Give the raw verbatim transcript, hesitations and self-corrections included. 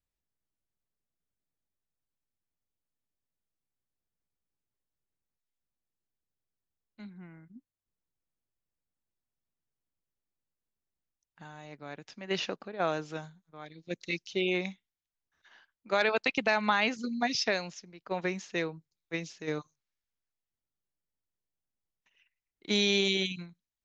Uhum. Ai, agora tu me deixou curiosa. Agora eu vou ter que, agora eu vou ter que dar mais uma chance. Me convenceu, me convenceu. E